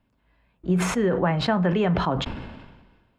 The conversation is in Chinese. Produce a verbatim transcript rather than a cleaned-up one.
一次晚上的练跑